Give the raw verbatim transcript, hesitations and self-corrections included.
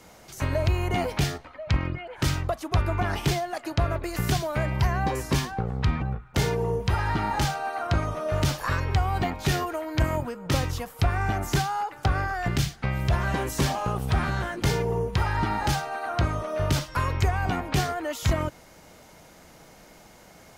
But you walk around here like you wanna be someone else. Oh, I know that you don't know it, but you're fine, so fine, fine, so fine. Oh, oh girl, I'm gonna show you.